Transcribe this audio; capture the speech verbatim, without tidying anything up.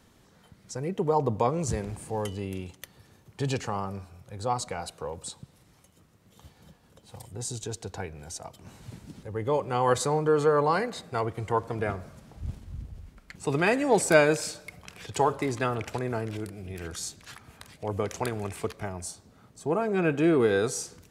So I need to weld the bungs in for the Digitron exhaust gas probes. So this is just to tighten this up. There we go. Now our cylinders are aligned. Now we can torque them down. So the manual says to torque these down to twenty-nine newton meters, or about twenty-one foot-pounds. So what I'm going to do is